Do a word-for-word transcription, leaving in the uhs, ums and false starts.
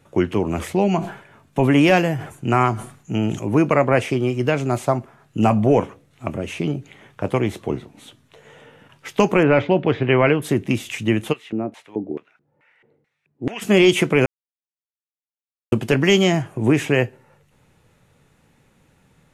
культурных слома повлияли на выбор обращений и даже на сам набор обращений, который использовался. Что произошло после революции тысяча девятьсот семнадцатого года? В устной речи произошло употребление вышли